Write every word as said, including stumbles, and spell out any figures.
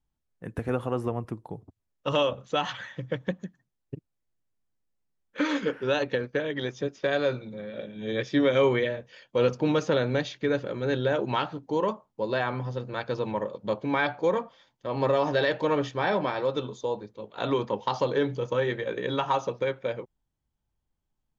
انت كده خلاص ضمنت الجون. اه صح. لا كان فيها جلitchات فعلا آه، غشيمة قوي يعني. ولا تكون مثلا ماشي كده في امان الله ومعاك الكوره، والله يا عم حصلت معايا كذا مره، بكون معايا الكوره تمام، مره واحده الاقي الكوره مش معايا ومع الواد اللي قصادي، طب قال له طب حصل امتى طيب، يعني ايه اللي حصل طيب فاهم.